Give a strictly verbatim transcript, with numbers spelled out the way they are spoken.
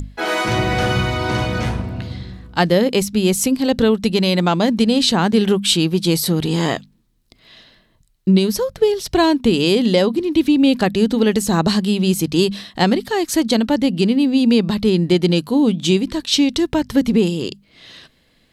අද S B S Sinhala ප්‍රවෘත්තිගෙනන මම දිනේෂා දිල්රුක්ෂී Wijesuriya. New south Wales ප්‍රාන්තයේ ලැබුගිනි නිවීමේ කටයුතු වලට සහභාගී වී සිටි ඇමරිකා එක්සත් ජනපදයේ ගිනි නිවීමේ බටෙන් දෙදෙනෙකු ජීවිතක්ෂයට පත්ව තිබේ.